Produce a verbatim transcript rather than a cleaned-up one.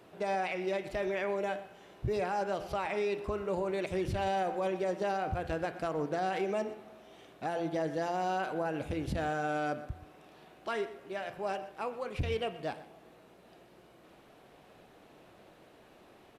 داعي يجتمعون في هذا الصعيد كله للحساب والجزاء، فتذكروا دائما الجزاء والحساب. طيب يا إخوان، أول شيء نبدأ